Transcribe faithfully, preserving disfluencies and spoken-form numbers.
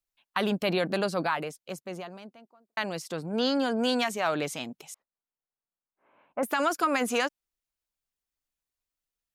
al interior de los hogares, especialmente en contra de nuestros niños, niñas y adolescentes. Estamos convencidos